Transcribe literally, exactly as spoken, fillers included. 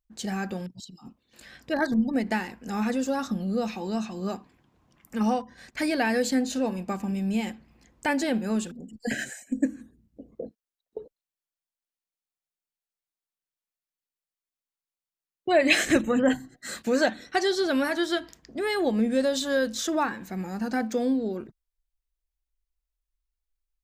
其他东西吗？对，他什么都没带，然后他就说他很饿，好饿，好饿。然后他一来就先吃了我们一包方便面，但这也没有什么，对，不是不是，他就是什么，他就是因为我们约的是吃晚饭嘛，然后他他中午